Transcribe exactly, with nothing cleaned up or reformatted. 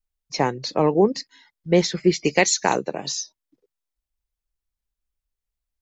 mitjans, alguns més sofisticats que altres.